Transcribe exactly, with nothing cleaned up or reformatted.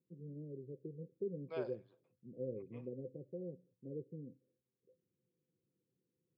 Não, ele já tem muita experiência já. É, É, não uhum. dá mais pra falar. Mas assim